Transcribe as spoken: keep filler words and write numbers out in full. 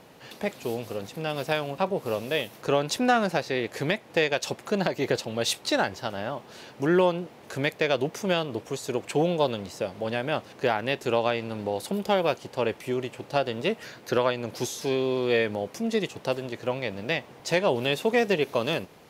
스펙 좋은 그런 침낭을 사용하고 그런데 그런 침낭은 사실 금액대가 접근하기가 정말 쉽진 않잖아요. 물론 금액대가 높으면 높을수록 좋은 거는 있어요. 뭐냐면 그 안에 들어가 있는 뭐 솜털과 깃털의 비율이 좋다든지 들어가 있는 구스의 뭐 품질이 좋다든지 그런 게 있는데 제가 오늘 소개해 드릴 거는